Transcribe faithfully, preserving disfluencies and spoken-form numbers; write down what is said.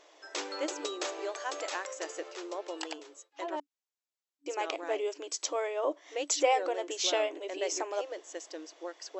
This means you'll have to access it through mobile means. And Hello. Do my Get Ready With Me tutorial. Make Today sure I'm going to be sharing with you some of the payment systems works well.